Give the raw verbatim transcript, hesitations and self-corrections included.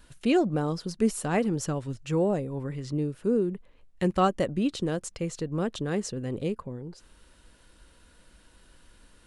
The field mouse was beside himself with joy over his new food and thought that beech nuts tasted much nicer than acorns.